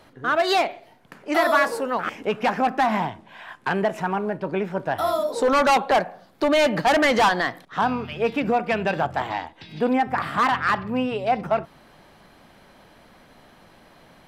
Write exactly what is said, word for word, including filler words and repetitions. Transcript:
हाँ भैया इधर बात सुनो। ये क्या करता है? अंदर सामान में तकलीफ होता है। सुनो डॉक्टर, तुम्हें एक घर में जाना है। हम एक ही घर के अंदर जाता है। दुनिया का हर आदमी एक घर